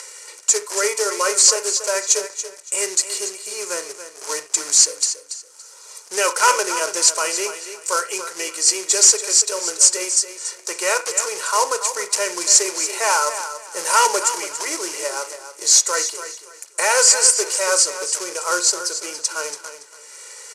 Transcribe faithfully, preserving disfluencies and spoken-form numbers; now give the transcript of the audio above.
to greater life satisfaction and can even reduce it. Now, commenting on this finding for Inc magazine, Jessica Stillman states, the gap between how much free time we say we have and how much we really have is striking, as is the chasm between our sense of being time